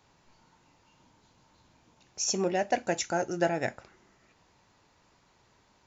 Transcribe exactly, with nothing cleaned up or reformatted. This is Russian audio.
симулятор качка здоровяк